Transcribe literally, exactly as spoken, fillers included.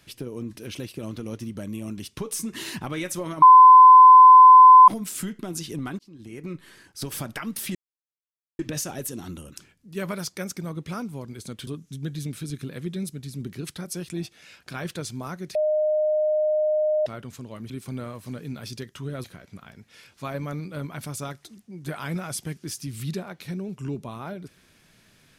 und äh, schlecht gelaunte Leute, die bei Neonlicht putzen. Aber jetzt wollen wir am Warum fühlt man sich in manchen Läden so verdammt viel besser als in anderen? Ja, weil das ganz genau geplant worden ist natürlich. So, mit diesem Physical Evidence, mit diesem Begriff tatsächlich, greift das Marketing von räumlich, von der, von der Innenarchitektur her ein. Weil man ähm, einfach sagt, der eine Aspekt ist die Wiedererkennung global.